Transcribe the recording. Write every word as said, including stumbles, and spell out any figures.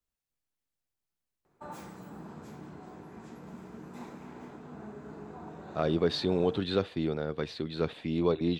Aí vai ser um outro desafio, né? Vai ser o desafio ali